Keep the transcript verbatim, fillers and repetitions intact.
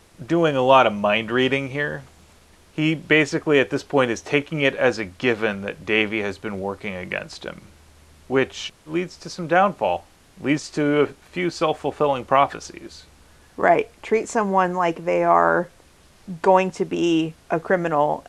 doing a lot of mind reading here. He basically at this point is taking it as a given that Davy has been working against him, which leads to some downfall, leads to a few self-fulfilling prophecies. Right. Treat someone like they are going to be a criminal